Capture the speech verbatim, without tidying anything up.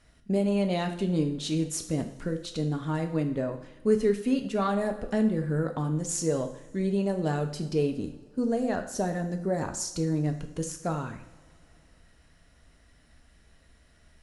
Many an afternoon she had spent perched in the high window, with her feet drawn up under her on the sill, reading aloud to Davy, who lay outside on the grass staring up at the sky.